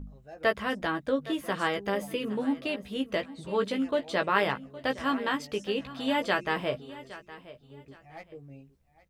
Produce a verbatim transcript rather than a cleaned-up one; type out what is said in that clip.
तथा दांतों की सहायता से मुंह के भीतर भोजन को चबाया तथा मैस्टिकेट किया जाता है।